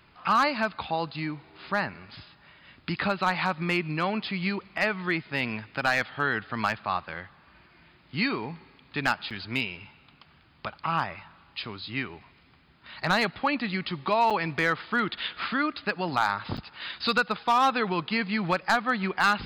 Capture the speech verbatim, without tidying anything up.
I have called you friends, because I have made known to you everything that I have heard from my Father. You did not choose me, but I chose you. And I appointed you to go and bear fruit, fruit that will last, so that the Father will give you whatever you ask